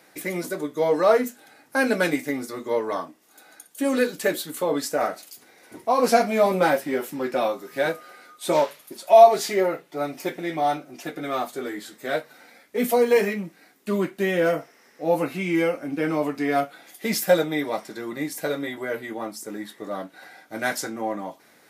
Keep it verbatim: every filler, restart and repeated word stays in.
Things that would go right and the many things that would go wrong. A few little tips before we start. Always have my own mat here for my dog, okay? So it's always here that I'm clipping him on and clipping him off the leash, okay? If I let him do it there, over here and then over there, he's telling me what to do and he's telling me where he wants the leash put on, and that's a no-no.